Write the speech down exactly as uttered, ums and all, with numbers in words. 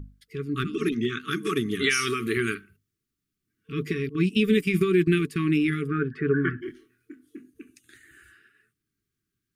Kevin? I'm voting yes. I'm voting yes. Yeah, I would love to hear that. Okay. Well, even if you voted no, Tony, you're outvoted two to one.